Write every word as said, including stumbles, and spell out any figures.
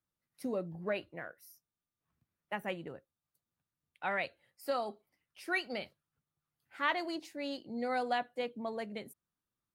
to a great nurse. That's how you do it. All right. So treatment. How do we treat neuroleptic malignancy?